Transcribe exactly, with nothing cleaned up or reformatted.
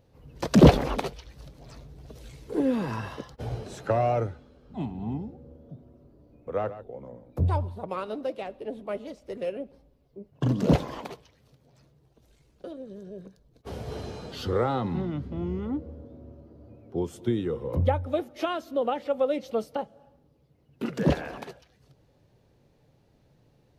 Scar. Hmm. Bırak onu. Tam zamanında geldiniz majesteleri. Шрам. Угу. Пусти його. Як ви вчасно, ваша величність.